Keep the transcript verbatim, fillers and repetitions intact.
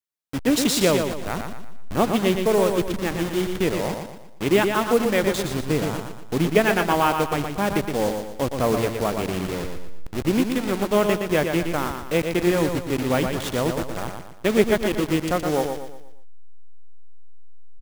이것이 siapa? No pinjai koro ikitnya pinjai kiro. Jadi aku ni mego sesuatu. Origiana nama wado pai pade po otauria kwa gerinde. Jadi mikir me motor de kia keka ekere o dikeri wai siau taka. Tego ikake do betago